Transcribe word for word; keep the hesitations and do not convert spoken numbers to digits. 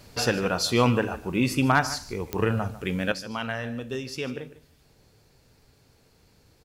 La celebración de las Purísimas, que ocurre en las primeras semanas del mes de diciembre,